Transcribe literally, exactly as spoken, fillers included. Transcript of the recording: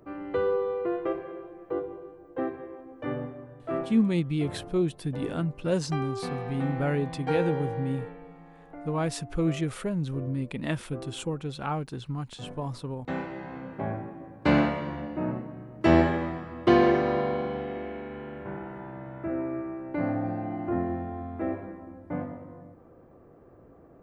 You may be exposed to the unpleasantness of being buried together with me, though I suppose your friends would make an effort to sort us out as much as possible.